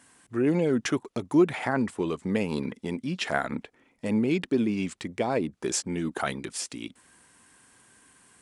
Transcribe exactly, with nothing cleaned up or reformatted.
Bruno took a good handful of mane in each hand and made believe to guide this new kind of steed.